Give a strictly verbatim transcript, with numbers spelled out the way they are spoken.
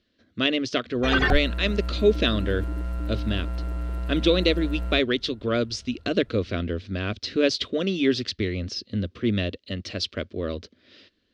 My name is Doctor Ryan Gray, and I'm the co-founder of Mappd. I'm joined every week by Rachel Grubbs, the other co-founder of Mappd, who has twenty years experience in the pre-med and test prep world.